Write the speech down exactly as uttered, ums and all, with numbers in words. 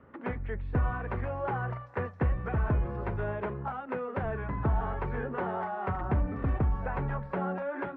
Bükük şarkılar ses etmem, susarım anıların hatırına. Sen yoksan ölüm